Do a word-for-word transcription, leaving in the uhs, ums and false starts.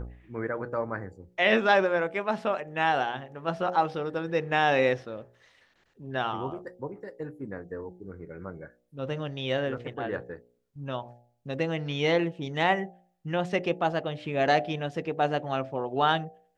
Me hubiera gustado más eso. Exacto, pero ¿qué pasó? Nada, no pasó absolutamente nada de eso. ¿Y vos No, viste, vos viste el final de Boku no Hero, el manga? no tengo ni idea del ¿No te final. spoileaste? No, no tengo ni idea del final. No sé qué pasa con Shigaraki, no sé qué pasa con All for One.